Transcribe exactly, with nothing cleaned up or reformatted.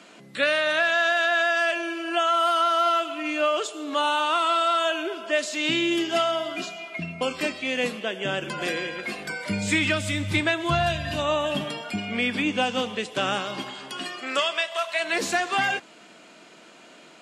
¡Qué labios maldecidos! ¿Por qué quieren dañarme? Si yo sin ti me muero, mi vida, ¿dónde está? No me toquen ese bar.